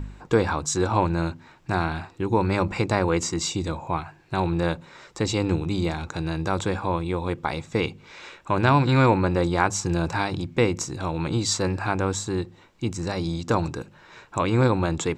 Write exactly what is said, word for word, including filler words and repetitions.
对好之后呢，那如果没有佩戴维持器的话，那我们的这些努力啊，可能到最后又会白费。哦，那因为我们的牙齿呢，它一辈子，哦，我们一生它都是一直在移动的。哦，因为我们嘴